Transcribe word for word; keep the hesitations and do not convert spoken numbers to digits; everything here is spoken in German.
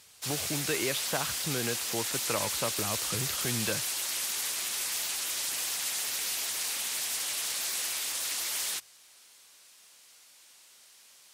wo Kunden erst sechs Monate vor Vertragsablauf kündigen können.